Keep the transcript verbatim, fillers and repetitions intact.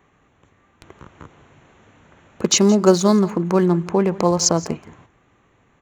почему газон на футбольном поле полосатый